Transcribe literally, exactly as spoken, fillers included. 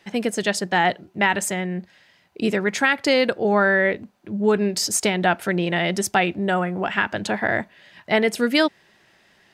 I think it suggested that Madison either retracted or wouldn't stand up for Nina despite knowing what happened to her. And it's revealed